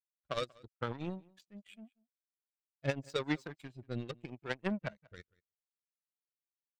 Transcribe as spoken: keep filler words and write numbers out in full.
caused the Permian extinction? And so researchers have been looking for an impact crater.